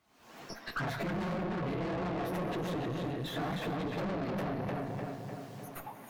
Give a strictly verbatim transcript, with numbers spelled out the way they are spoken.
Azken hori, bidea, aztertu zen, zahaztu eta